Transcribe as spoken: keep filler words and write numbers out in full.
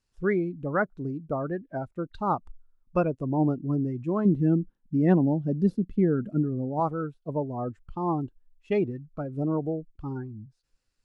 Three directly darted after Top, but at the moment when they joined him, the animal had disappeared under the waters of a large pond, shaded by venerable pines.